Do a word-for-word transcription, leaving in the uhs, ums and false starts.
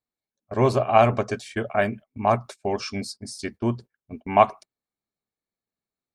Rosa arbeitet für ein Marktforschungsinstitut und macht